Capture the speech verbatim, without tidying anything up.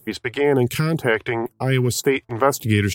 began in contacting Iowa State investigators